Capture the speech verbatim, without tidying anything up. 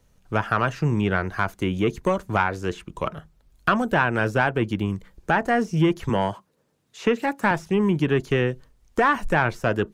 و همشون میرن هفته یک بار ورزش میکنن. اما در نظر بگیرین بعد از یک ماه شرکت تصمیم میگیره که ده درصد